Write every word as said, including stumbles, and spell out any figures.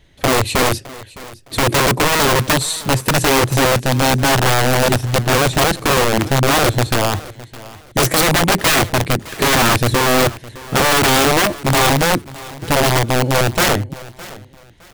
elecciones, sobre todo con abortos estresantes, abortos de, de rabia, de este tipo de relaciones con enfermedades, o sea, es que son complicados porque, claro, es eso de algo donde trabaja por voluntario.